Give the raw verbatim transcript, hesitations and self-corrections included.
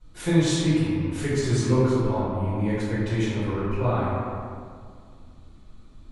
Finished speaking, fixed his looks upon me in the expectation of a reply.